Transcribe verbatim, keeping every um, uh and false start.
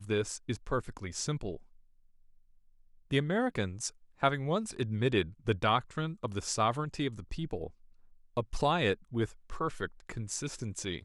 This is perfectly simple. The Americans, having once admitted the doctrine of the sovereignty of the people, apply it with perfect consistency.